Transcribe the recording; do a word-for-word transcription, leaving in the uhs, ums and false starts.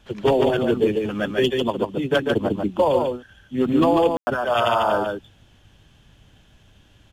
to go in with the implementation of the federal government, because you know that uh,